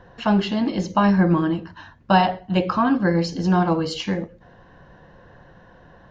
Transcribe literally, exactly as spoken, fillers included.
function is biharmonic, but the converse is not always true.